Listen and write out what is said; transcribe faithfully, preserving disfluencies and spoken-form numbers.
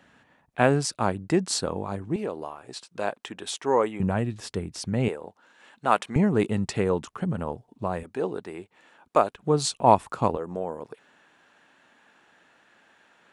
As I did so, I realized that to destroy United States Mail not merely entailed criminal liability, but was off-color morally.